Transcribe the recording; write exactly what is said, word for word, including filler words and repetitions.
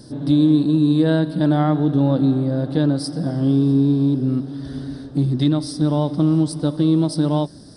الدين إياك نعبد وإياك نستعين اهدنا الصراط المستقيم صراط